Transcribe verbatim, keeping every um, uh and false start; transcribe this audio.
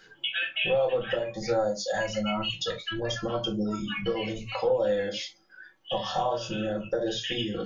Robert Peck resides as an architect, most notably building Collares, a house near Petersfield.